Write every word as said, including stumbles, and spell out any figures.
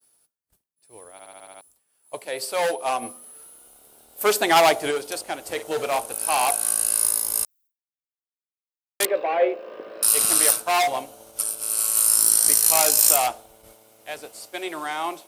tool, right? Okay, so um, first thing I like to do is just kind of take a little bit off the top. Gigabyte, it can be a problem because uh, as it's spinning around,